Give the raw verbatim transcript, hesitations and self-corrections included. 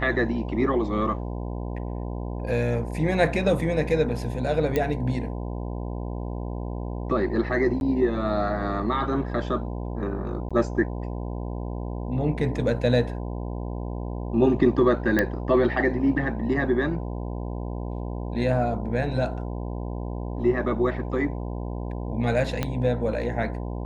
حاجة دي كبيرة ولا صغيرة؟ آه، في منها كده وفي منها كده، بس في الأغلب يعني كبيرة. طيب الحاجة دي آه، معدن، خشب، آه، بلاستيك؟ ممكن تبقى التلاتة. ممكن تبقى التلاتة. طب الحاجة دي ليها ليها بيبان؟ ليها بيبان؟ لا. ليها باب واحد طيب؟ وملهاش أي باب ولا أي حاجة.